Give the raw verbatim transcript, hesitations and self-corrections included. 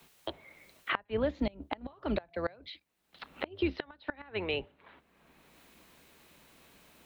Happy listening, and welcome, Doctor Roach. Thank you so much for having me.